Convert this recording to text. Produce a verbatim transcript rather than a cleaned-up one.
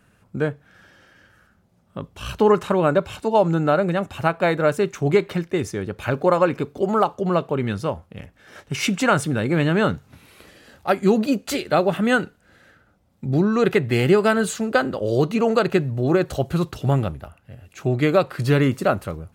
근데 파도를 타러 가는데 파도가 없는 날은 그냥 바닷가에 들어가서 조개 캘 때 있어요. 이제 발꼬락을 이렇게 꼬물락꼬물락거리면서 예. 쉽진 않습니다. 이게 왜냐면 아 여기 있지라고 하면 물로 이렇게 내려가는 순간 어디론가 이렇게 모래 덮여서 도망갑니다. 예. 조개가 그 자리에 있질 않더라고요.